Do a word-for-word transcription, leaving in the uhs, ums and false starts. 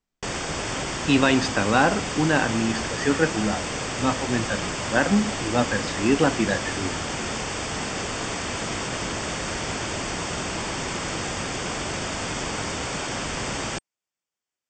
Hi va instal·lar una administració regular, va fomentar el govern i va perseguir la pirateria.